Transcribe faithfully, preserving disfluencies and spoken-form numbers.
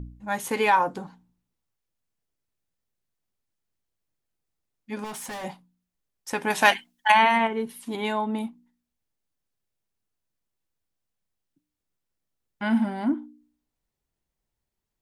Vai seriado. E você? Você prefere série, filme? Uhum.